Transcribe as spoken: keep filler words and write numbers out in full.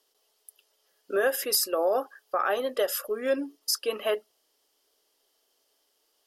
Murphy's Law war eine der frühen Skinhead